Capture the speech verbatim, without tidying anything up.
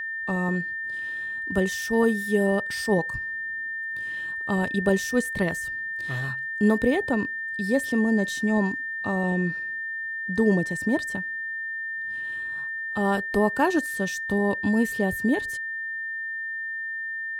э, большой э, шок э, и большой стресс. Ага. Но при этом, если мы начнем э, думать о смерти, э, то окажется, что мысли о смерти